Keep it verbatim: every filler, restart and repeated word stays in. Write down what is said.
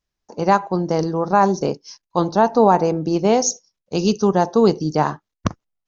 Erakunde lurralde kontratuaren bidez egituratu dira.